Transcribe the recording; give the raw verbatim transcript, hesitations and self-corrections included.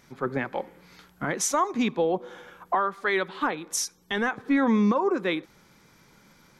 for example. All right? Some people are afraid of heights, and that fear motivates